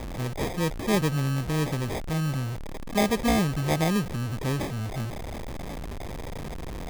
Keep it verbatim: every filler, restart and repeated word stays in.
who applauded him in the days of his splendour, never claimed to have anything to boast of.